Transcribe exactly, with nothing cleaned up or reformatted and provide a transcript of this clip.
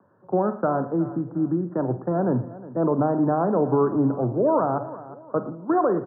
Of course, on A C T V Channel ten and Channel ninety-nine over in Aurora, but really